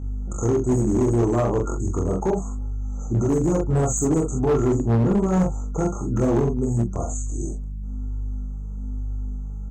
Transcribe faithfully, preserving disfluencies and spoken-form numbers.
преддверии лавок и кабаков глядят на свет Божий уныло, как голодные пастыри.